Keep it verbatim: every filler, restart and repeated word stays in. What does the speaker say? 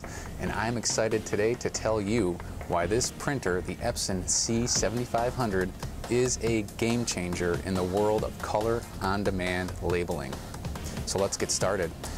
And I'm excited today to tell you why this printer, the Epson C seventy-five hundred, is a game changer in the world of color on-demand labeling. So let's get started.